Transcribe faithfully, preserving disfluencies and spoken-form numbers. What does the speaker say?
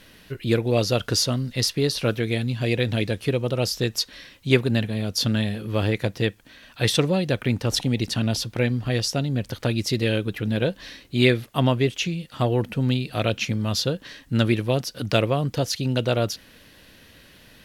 երկու հազար քսան S B S ռադիոգյանի հայերեն հայտակիրը պատրաստեց եւ կներկայացնե Վահե Կաթեփ այսօրվա այդակրի ընթացքի Մեդիցինա Սուպրեմ Հայաստանի մեր թղթագիտի դերակցությունները եւ ամավերջի հաղորդումի առաջին մասը նվիրված դարվա ընթացքին կդարած